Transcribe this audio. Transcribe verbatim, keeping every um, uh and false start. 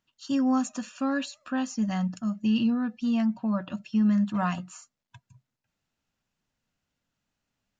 He was the first president of the European Court of Human Rights.